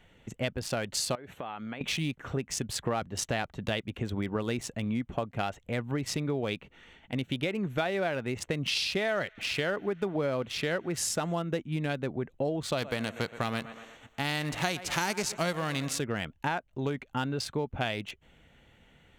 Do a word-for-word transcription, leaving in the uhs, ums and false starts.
episode so far. Make sure you click subscribe to stay up to date because we release a new podcast every single week. And if you're getting value out of this, then share it. Share it with the world. Share it with someone that you know that would also benefit from it. And hey, tag us over on Instagram at Luke underscore Page.